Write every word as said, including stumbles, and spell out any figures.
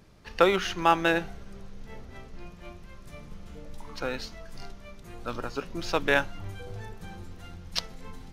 To już mamy... Co jest? Dobra, zróbmy sobie...